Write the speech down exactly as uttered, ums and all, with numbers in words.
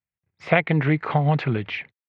secondary cartilage.